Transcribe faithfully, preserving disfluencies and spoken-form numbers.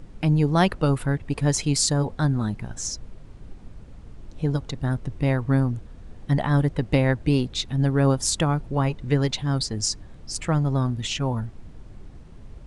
And you like Beaufort because he's so unlike us." He looked about the bare room and out at the bare beach and the row of stark white village houses strung along the shore.